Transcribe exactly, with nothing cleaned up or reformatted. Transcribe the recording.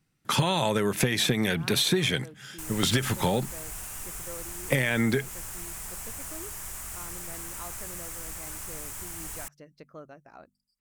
call, they were facing a decision. It was difficult. And to close us out.